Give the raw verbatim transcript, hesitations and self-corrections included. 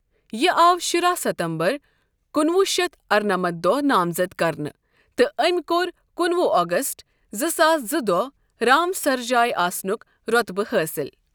یہِ آو شُراہ ستمبر کُنوُہ شیتھ ارنمتھ دۄہ نامزد کرنہٕ تہٕ أمۍ کوٚر کُنوُہ اگست زٕ ساس زٕ دۄہ رامسر جاے آسنُک رۄطبہٕ حٲصِل۔